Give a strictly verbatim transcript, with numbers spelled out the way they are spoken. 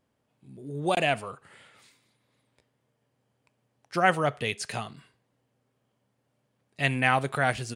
whatever. Driver updates come. And now the crashes